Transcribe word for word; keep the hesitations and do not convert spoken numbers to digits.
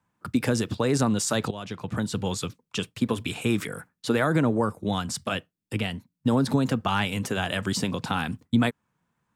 because it plays on the psychological principles of just people's behavior. So they are going to work once, but again, no one's going to buy into that every single time. You might